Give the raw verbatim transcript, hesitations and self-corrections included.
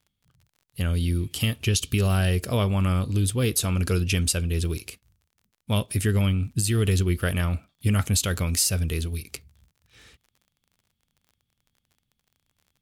You know, you can't just be like, oh, I want to lose weight, so I'm going to go to the gym seven days a week. Well, if you're going zero days a week right now, you're not going to start going seven days a week.